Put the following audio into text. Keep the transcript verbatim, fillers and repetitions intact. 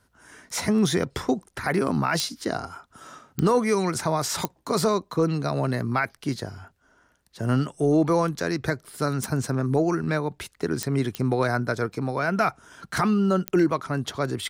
생수에 푹 달여 마시자. 녹용을 사와 섞어서 건강원에 맡기자. 저는 오백 원짜리 백두산 산삼에 목을 메고 핏대를 세며 이렇게 먹어야 한다 저렇게 먹어야 한다 감론을박하는 처가집식